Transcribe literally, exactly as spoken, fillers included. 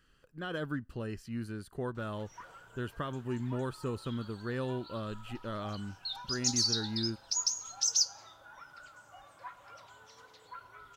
not every place uses Korbel. There's probably more so some of the rail uh, um, brandies that are used.